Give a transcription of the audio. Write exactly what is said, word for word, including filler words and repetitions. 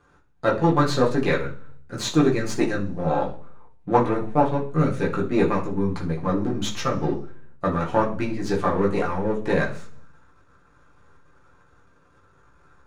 I pulled myself together and stood against the end wall, wondering what on earth there could be about the room to make my limbs tremble and my heart beat as if I were at the hour of death.